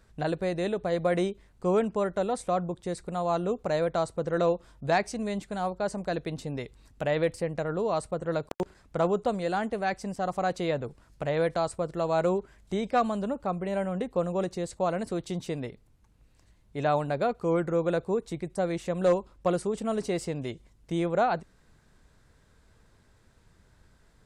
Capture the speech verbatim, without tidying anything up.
నలభై ఐదేళ్లు పైబడి కోవిన్ పోర్టల్లో స్లాట్ బుక్ చేసుకున్న వాళ్ళు ప్రైవేట్ ఆసుపత్రిలో వ్యాక్సిన్ వేయించుకునే అవకాశం కల్పించింది. ప్రైవేట్ సెంటర్లు, ఆసుపత్రులకు ప్రభుత్వం ఎలాంటి వ్యాక్సిన్ సరఫరా చేయదు. ప్రైవేట్ ఆసుపత్రుల వారు టీకా మందును కంపెనీల నుండి కొనుగోలు చేసుకోవాలని సూచించింది. ఇలా ఉండగా కోవిడ్ రోగులకు చికిత్స విషయంలో పలు సూచనలు చేసింది. తీవ్ర